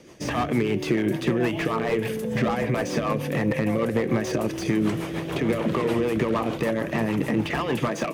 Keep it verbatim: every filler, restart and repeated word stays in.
taught me to, to really drive drive myself and, and motivate myself to to go, go really go out there and, and challenge myself.